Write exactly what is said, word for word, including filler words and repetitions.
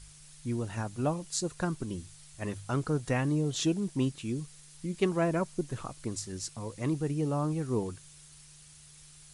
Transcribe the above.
You will have lots of company, and if Uncle Daniel shouldn't meet you, you can ride up with the Hopkinses or anybody along your road.